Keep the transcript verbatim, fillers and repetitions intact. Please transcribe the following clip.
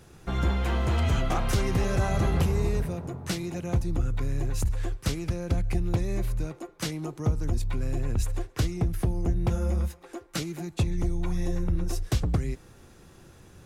I pray that I don't give up, I pray that I do my best. Pray that I can lift up, pray my brother is blessed. Praying for enough, pray Virgilia wins. Pray